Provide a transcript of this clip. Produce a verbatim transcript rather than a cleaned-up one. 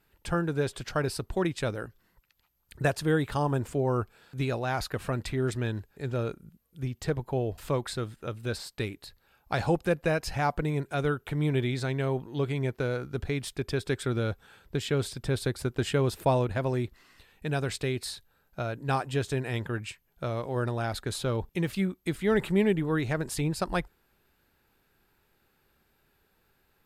turn to this to try to support each other. That's very common for the Alaska frontiersmen, the the typical folks of, of this state. I hope that that's happening in other communities. I know looking at the, the page statistics or the, the show statistics that the show is followed heavily in other states, uh, not just in Anchorage uh, or in Alaska. So, and if you if you're in a community where you haven't seen something like